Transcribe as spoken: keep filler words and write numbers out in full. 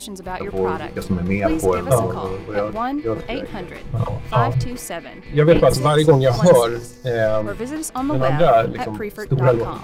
About your product. Please give us a call at one eight hundred five two seven. Jag vet bara att varje gång jag hör eh, den andra liksom, stora